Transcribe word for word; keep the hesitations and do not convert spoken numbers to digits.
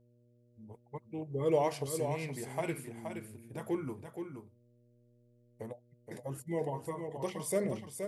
برضه بقاله عشر سنين بيحارب في بيحارب في ده كله ده كله. يعني ألفين وأربعتاشر حداشر سنة.